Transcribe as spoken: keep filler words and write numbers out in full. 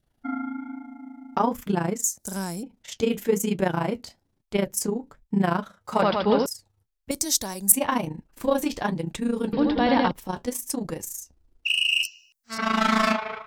Auf Gleis drei steht für Sie bereit der Zug nach Cottbus. Bitte steigen Sie ein. Vorsicht an den Türen und bei der Abfahrt des Zuges.